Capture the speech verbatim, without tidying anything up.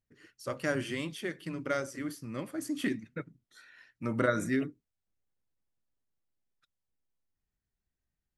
Só que a gente aqui no Brasil, isso não faz sentido. No Brasil,